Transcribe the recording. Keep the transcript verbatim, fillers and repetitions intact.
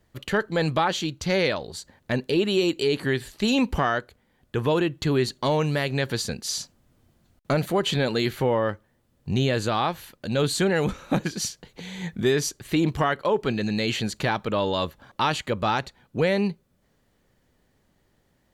Turkmenbashi Tales, an eighty-eight acre theme park devoted to his own magnificence. Unfortunately for Niyazov, no sooner was this theme park opened in the nation's capital of Ashgabat when